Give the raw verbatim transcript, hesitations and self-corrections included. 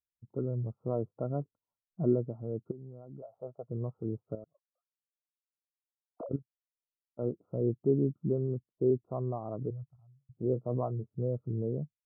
ابتدى المشروع يشتغل قال لك احنا نبتدي نرجع شركة النصر للسيارات. حلو. في- فيبتدي تلم تبتدي تصنع عربية. هي طبعا مش مية في المية